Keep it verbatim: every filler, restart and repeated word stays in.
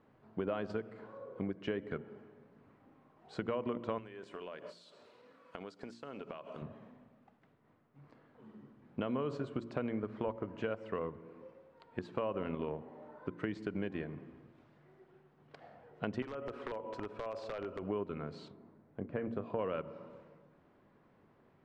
with Isaac and with Jacob. So God looked on the Israelites and was concerned about them. Now Moses was tending the flock of Jethro, his father-in-law, the priest of Midian. And he led the flock to the far side of the wilderness and came to Horeb.